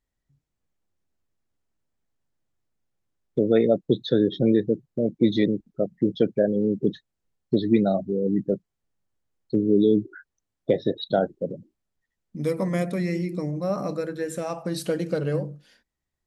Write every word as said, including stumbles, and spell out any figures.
तो भाई आप कुछ सजेशन दे सकते हैं कि जिनका फ्यूचर प्लानिंग में कुछ कुछ भी ना हो अभी तक, तो वो लोग कैसे स्टार्ट करें। देखो मैं तो यही कहूंगा, अगर जैसा आप स्टडी कर रहे हो